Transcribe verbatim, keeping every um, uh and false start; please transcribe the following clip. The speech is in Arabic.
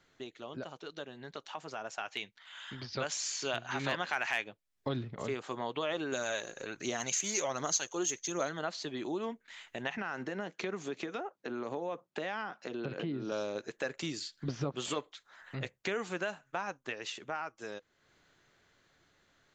بريك لو انت لا. هتقدر ان انت تحافظ على ساعتين. بالظبط، بس دي هفهمك نقطة. على حاجه. قول لي قول لي. في في موضوع ال ال- يعني في علماء سيكولوجي كتير وعلم نفس بيقولوا ان احنا عندنا كيرف كده اللي هو بتاع ال- ال- تركيز. التركيز. بالظبط. بالظبط. مم. الكيرف ده بعد عش بعد